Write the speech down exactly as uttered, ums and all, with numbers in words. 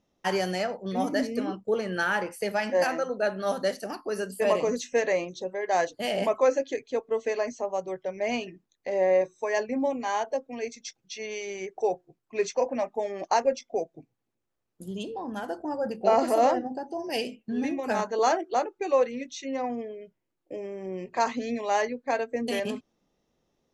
né? O Nordeste tem Uhum. uma culinária que você vai em cada É. lugar do Nordeste, tem uma coisa Tem uma coisa diferente. diferente, é verdade. Uma É, coisa que, que eu provei lá em Salvador também é, foi a limonada com leite de, de coco. Com leite de coco não, com água de coco. limonada com água de coco, essa daí eu Aham, nunca tomei. Nunca. limonada. Lá, lá no Pelourinho tinha um, um carrinho lá e o cara vendendo Sim.